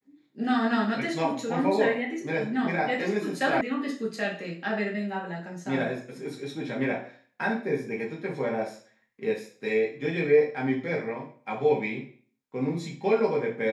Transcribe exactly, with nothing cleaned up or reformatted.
No, no, no te No, escucho. por Vamos a ver, favor, ya te escu- mira, No, mira, ya te he es escuchado, necesario. tengo que escucharte. A ver, venga, habla, Mira, cansada. es- es- es- escucha, mira, antes de que tú te fueras, este, yo llevé a mi perro, a Bobby, con un psicólogo de